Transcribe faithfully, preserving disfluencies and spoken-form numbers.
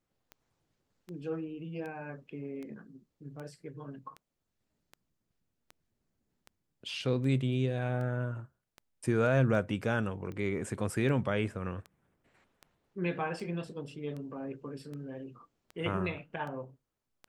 Yo diría que me parece que es Mónaco. Yo diría Ciudad del Vaticano, porque se considera un país o no. Me parece que no se considera un país, por eso no la elijo. Es un Ah, estado.